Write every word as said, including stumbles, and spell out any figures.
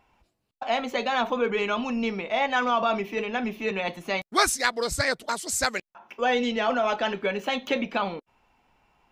Eh me say Ghana for bebre no mu nni me. Eh na no aba me fie no na me fie no ete sen. Wasi abro say to aso seven. Why ni ni a una waka no kura ni san ke bi ka ho.